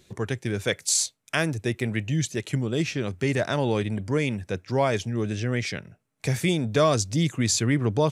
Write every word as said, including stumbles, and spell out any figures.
protective effects, and they can reduce the accumulation of beta amyloid in the brain that drives neurodegeneration. Caffeine does decrease cerebral blood